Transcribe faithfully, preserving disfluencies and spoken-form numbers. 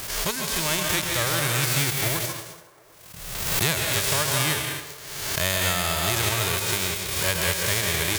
Wasn't Tulane picked third and E C U fourth? Yeah, to start the year. And uh, neither one of those teams had their standing, but E